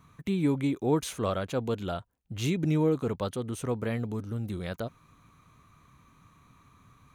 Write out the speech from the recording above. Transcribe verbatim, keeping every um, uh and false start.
नटी योगी oats फ्लॉराच्या बदला जीब निवळ करपाचो दुसरो ब्रँड बदलून दिवं येता?